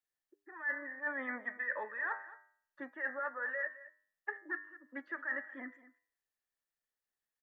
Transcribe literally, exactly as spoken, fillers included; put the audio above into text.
ben izlemeyeyim gibi oluyor. Ki keza böyle birçok hani film